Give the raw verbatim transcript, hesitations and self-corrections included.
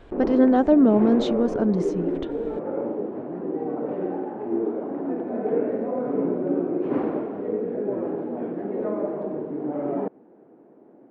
But in another moment she was undeceived.